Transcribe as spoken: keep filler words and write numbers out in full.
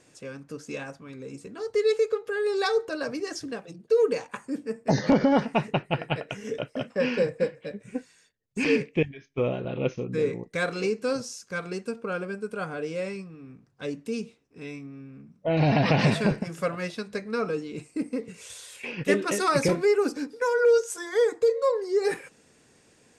se va entusiasmo y le dice, no, tienes que comprar el auto, la vida es una aventura. Sí. Tienes toda la razón del Sí. mundo. Carlitos, Carlitos probablemente trabajaría en I T, en Information, Information Technology. ¿Qué El, pasó? el- ¿Es un Car- virus? No lo sé, tengo miedo.